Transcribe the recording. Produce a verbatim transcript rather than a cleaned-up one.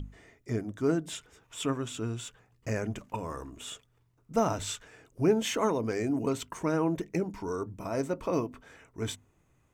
in goods, services, and arms. Thus, when Charlemagne was crowned emperor by the Pope,